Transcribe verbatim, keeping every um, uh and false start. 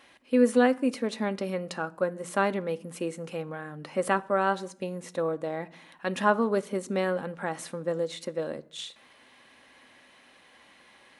He was likely to return to Hintock when the cider-making season came round, his apparatus being stored there, and travel with his mill and press from village to village.